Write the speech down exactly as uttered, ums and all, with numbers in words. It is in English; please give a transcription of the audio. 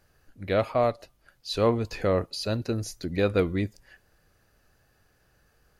Gerhardt served her sentence together with